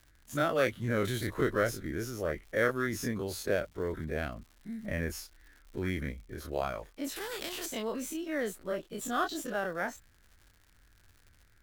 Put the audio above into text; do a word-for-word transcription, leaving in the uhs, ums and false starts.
It's not like, you know, just a quick recipe. This is like every single step broken down. Mm-hmm. And it's, believe me, it's wild. It's really interesting. What we see here is, like, it's not just about a recipe.